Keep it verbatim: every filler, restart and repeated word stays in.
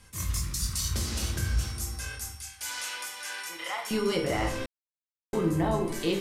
Ràdio Ebre, un nou F